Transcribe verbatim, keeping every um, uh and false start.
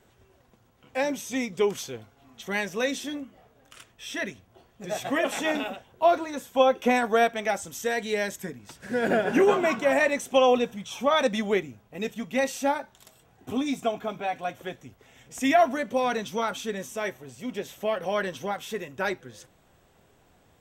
M C Deucer. Translation? Shitty. Description? Ugly as fuck, can't rap, and got some saggy ass titties. You will make your head explode if you try to be witty. And if you get shot, please don't come back like fifty. See, I rip hard and drop shit in ciphers. You just fart hard and drop shit in diapers.